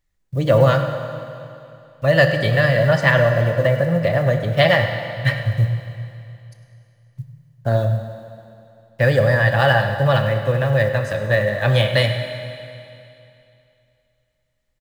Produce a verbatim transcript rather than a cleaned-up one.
Ví dụ hả? Mấy là cái chuyện đó để nói sao được, tại vì tôi đang tính kể về chuyện khác à. ờ. Cái ví dụ này đó là cũng có lần này tôi nói về tâm sự về âm nhạc đây.